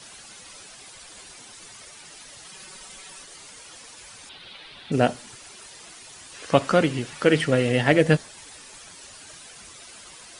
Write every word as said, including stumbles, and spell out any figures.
لا، فكري فكري شوية، هي حاجة تافهة.